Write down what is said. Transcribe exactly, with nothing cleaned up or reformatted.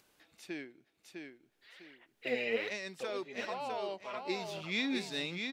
two, two, two. And, and so, and so he's using